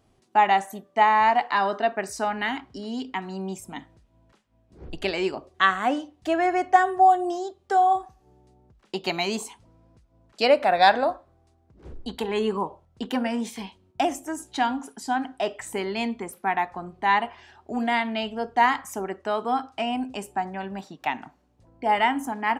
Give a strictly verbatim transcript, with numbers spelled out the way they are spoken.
para citar a otra persona y a mí misma. ¿Y qué le digo? ¡Ay, qué bebé tan bonito! ¿Y qué me dice? ¿Quiere cargarlo? ¿Y qué le digo? ¿Y qué me dice? Estos chunks son excelentes para contar una anécdota, sobre todo en español mexicano. Te harán sonar